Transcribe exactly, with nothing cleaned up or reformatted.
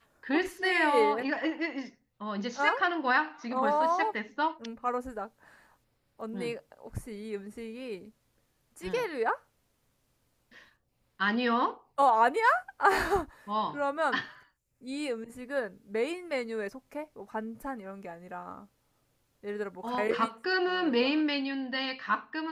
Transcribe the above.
글쎄요. 혹시 이거 이 이 어 인제 어? 시작하는 거야? 지금 벌써 어? 시작됐어? 응, 바로 시작. 언니 응. 혹시 이 음식이 응. 찌개류야? 아니요. 어, 아니야? 어. 그러면 이 음식은 메인 메뉴에 속해? 뭐 반찬 이런 게 아니라 예를 들어 뭐 어 갈비찜 뭐 가끔은 이런 거? 메인 메뉴인데 가끔은